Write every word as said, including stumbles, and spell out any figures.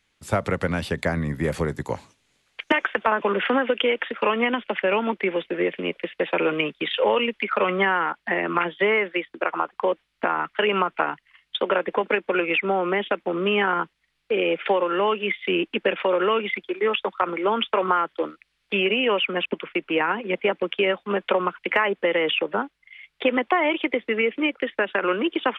θα έπρεπε να είχε κάνει διαφορετικό? Κοιτάξτε, παρακολουθούμε εδώ και έξι χρόνια ένα σταθερό μοτίβο στη Διεθνή Έκθεση Θεσσαλονίκης. Όλη τη χρονιά ε, μαζεύει στην πραγματικότητα χρήματα στον κρατικό προϋπολογισμό μέσα από μία ε, φορολόγηση, υπερφορολόγηση κυρίως των χαμηλών στρωμάτων, κυρίως μέσω του ΦΠΑ, γιατί από εκεί έχουμε τρομακτικά υπερέσοδα. Και μετά έρχεται στη Διεθνή Έκθεση Θεσσαλονίκης